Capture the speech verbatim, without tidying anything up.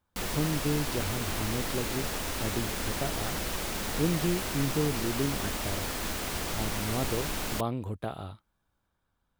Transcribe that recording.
ᱠᱷᱚᱱᱜᱮ ᱡᱟᱦᱟᱱ ᱦᱟᱢᱮᱴ ᱞᱟᱹᱜᱤᱫ ᱟᱹᱰᱤᱧ ᱠᱷᱟᱴᱟᱜᱼᱟ ᱩᱱᱜᱮ ᱤᱧ ᱫᱚ ᱞᱤᱞᱤᱧ ᱟᱴᱠᱟᱨᱟ ᱟᱨ ᱱᱚᱶᱟ ᱫᱚ ᱵᱟᱝ ᱜᱷᱚᱴᱟᱜᱼᱟ ᱾